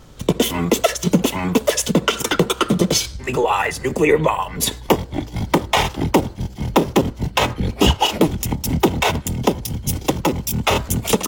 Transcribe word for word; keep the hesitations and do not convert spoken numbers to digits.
Legalize nuclear bombs.